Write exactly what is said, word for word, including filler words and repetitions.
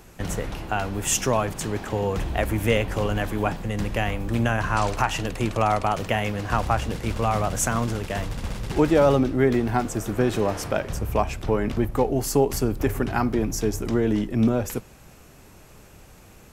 Uh, we've strived to record every vehicle and every weapon in the game. We know how passionate people are about the game and how passionate people are about the sounds of the game. Audio Element really enhances the visual aspects of Flashpoint. We've got all sorts of different ambiences that really immerse the